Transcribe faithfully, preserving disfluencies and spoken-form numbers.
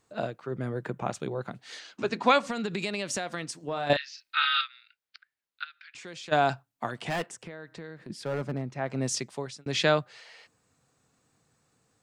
a crew member could possibly work on. But the quote from the beginning of Severance was um, uh, Patricia Arquette's character, who's sort of an antagonistic force in the show.